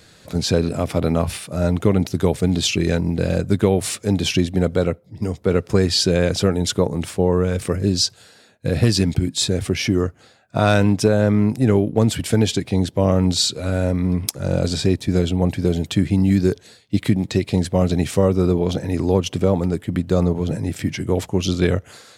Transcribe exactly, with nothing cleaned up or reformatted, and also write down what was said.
and said, I've had enough, and got into the golf industry. And uh, the golf industry has been a better, you know, better place, uh, certainly in Scotland, for uh, for his uh, his inputs uh, for sure. And um, you know, once we'd finished at Kingsbarns, um, uh, as I say, two thousand one, two thousand two, he knew that he couldn't take Kingsbarns any further. There wasn't any lodge development that could be done. There wasn't any future golf courses there.